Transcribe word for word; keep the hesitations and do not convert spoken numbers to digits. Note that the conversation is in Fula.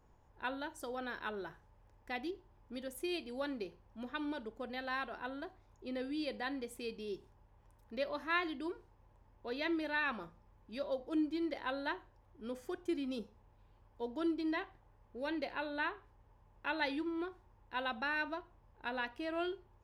Allah so wona Allah kadi miɗo seeɗi wonde Muhammadu ko nelaɗo Allah ina wiye dande seedeji nde o haali ɗum o yammirama yo o gondinde Allah no fottiri ni o gondina wonde Allah ala yumma ala baaba ala kerol